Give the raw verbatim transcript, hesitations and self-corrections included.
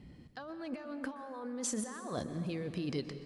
Only go and call on Missus Allen, he repeated.